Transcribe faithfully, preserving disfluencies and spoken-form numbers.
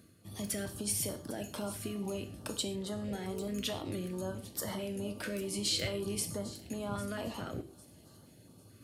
Like toffee, sip like coffee, wake up, change your mind and drop me. Love to hate me, crazy, shady, spin me on like how